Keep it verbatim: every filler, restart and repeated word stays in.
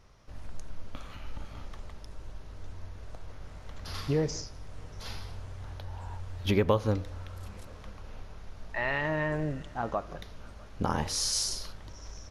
Yes. Did you get both of them? And I got them. Nice.